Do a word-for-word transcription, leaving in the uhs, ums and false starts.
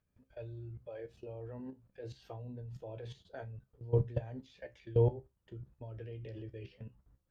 L. biflorum is found in forests and woodlands at low to moderate elevation.